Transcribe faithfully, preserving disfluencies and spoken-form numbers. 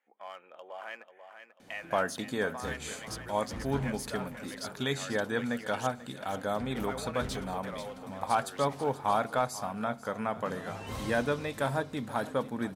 Party के अध्यक्ष और पूर्व मुख्यमंत्री अखिलेश यादव ने कहा कि आगामी लोकसभा चुनाव में भाजपा को हार का सामना करना पड़ेगा। यादव ने कहा कि भाजपा पूरी